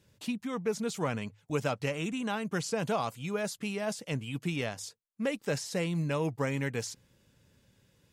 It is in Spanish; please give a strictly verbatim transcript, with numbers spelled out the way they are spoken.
Keep your business running with up to eighty-nine percent off U S P S and U P S. Make the same no-brainer decision.